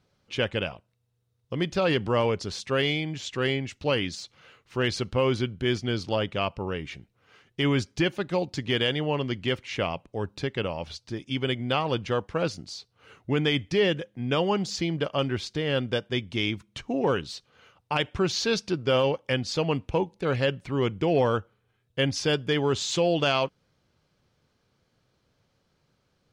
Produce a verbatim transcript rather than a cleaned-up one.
Check it out. Let me tell you, bro, it's a strange, strange place for a supposed business-like operation. It was difficult to get anyone in the gift shop or ticket office to even acknowledge our presence. When they did, no one seemed to understand that they gave tours. I persisted, though, and someone poked their head through a door and said they were sold out